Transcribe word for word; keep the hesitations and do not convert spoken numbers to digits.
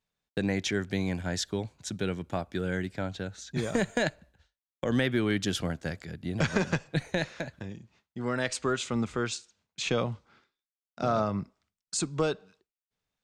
the nature of being in high school. It's a bit of a popularity contest. Yeah. Or maybe we just weren't that good, you know. You weren't experts from the first show. Um, so, but